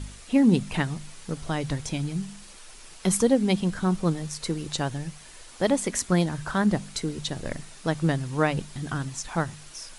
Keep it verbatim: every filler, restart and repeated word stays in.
"Hear me, Count," replied D'Artagnan. "Instead of making compliments to each other, let us explain our conduct to each other, like men of right and honest hearts."